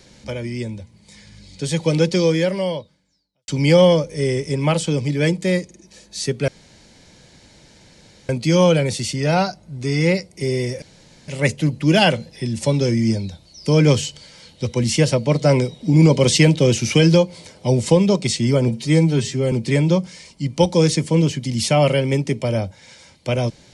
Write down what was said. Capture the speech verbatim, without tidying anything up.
para vivienda. Entonces, cuando este gobierno asumió eh, en marzo de dos mil veinte, se planteó la necesidad de eh, reestructurar el fondo de vivienda. Todos los, los policías aportan un uno por ciento de su sueldo a un fondo que se iba nutriendo, se iba nutriendo, y poco de ese fondo se utilizaba realmente para... para